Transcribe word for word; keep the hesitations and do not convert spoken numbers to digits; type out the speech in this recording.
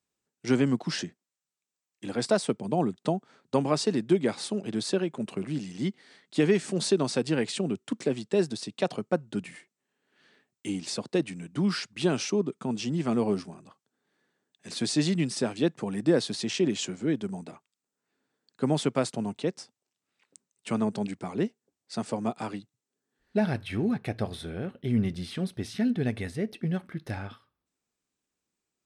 Je vais me coucher. » Il resta cependant le temps d'embrasser les deux garçons et de serrer contre lui Lily, qui avait foncé dans sa direction de toute la vitesse de ses quatre pattes dodues. Et il sortait d'une douche bien chaude quand Ginny vint le rejoindre. Elle se saisit d'une serviette pour l'aider à se sécher les cheveux et demanda « Comment se passe ton enquête ? » « Tu en as entendu parler ?» s'informa Harry. « La radio à quatorze heures et une édition spéciale de la Gazette une heure plus tard. »